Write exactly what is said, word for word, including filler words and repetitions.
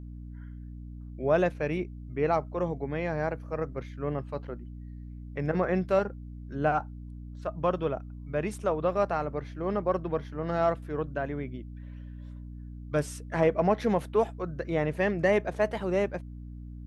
ولا فريق بيلعب كرة هجومية هيعرف يخرج برشلونة الفترة دي. انما انتر لا، ص- برضو لا، باريس لو ضغط على برشلونة برضو برشلونة هيعرف يرد عليه ويجيب. بس هيبقى ماتش مفتوح قد... يعني فاهم، ده هيبقى فاتح وده هيبقى